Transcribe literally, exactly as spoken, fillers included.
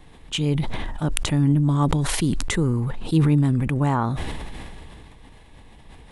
Rigid, upturned marble feet, too, he remembered well.